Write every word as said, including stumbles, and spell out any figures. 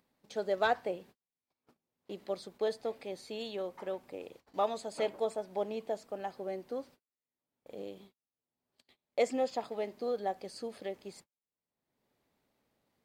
mucho debate. Y por supuesto que sí, yo creo que vamos a hacer cosas bonitas con la juventud. Eh, es nuestra juventud la que sufre quizás